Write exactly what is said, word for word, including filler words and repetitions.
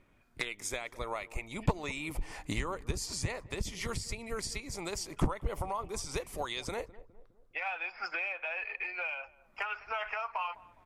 Exactly right. Can you believe you're? This is it. This is your senior season. This, correct me if I'm wrong. This is it for you, isn't it? Yeah, this is it. It uh, kind of snuck up on